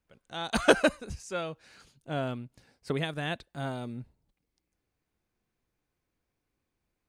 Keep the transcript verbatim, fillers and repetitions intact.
Uh, so, um, so we have that. Um,